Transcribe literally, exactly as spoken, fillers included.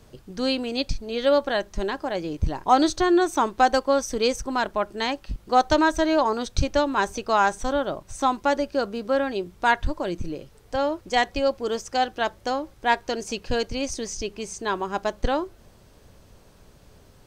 दुई मिनिट नीरव प्रार्थना करा जायथिला। अनुष्ठान संपादक सुरेश कुमार पट्टनायक गत मासरे अनुष्ठित मासिक आसरर संपादकीय विवरणी पाठ करथिले। तो जातीय पुरस्कार प्राप्त प्राक्तन शिक्षयित्री सृष्टि कृष्णा महापात्र